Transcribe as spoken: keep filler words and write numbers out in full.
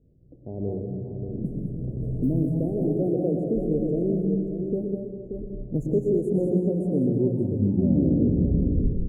Amen. Remain standing and turn to page two fifteen. My scripture this morning comes from the book of Hebrews.